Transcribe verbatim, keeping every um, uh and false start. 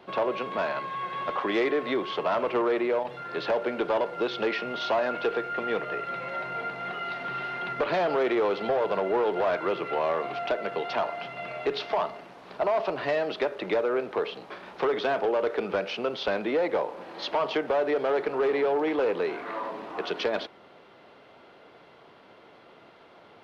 Intelligent man, a creative use of amateur radio is helping develop this nation's scientific community. But ham radio is more than a worldwide reservoir of technical talent. It's fun, and often hams get together in person. For example, at a convention in San Diego, sponsored by the American Radio Relay League. It's a chance